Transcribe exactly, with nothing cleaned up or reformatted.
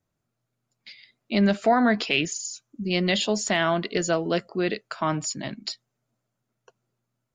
In the former case, the initial sound is a liquid consonant.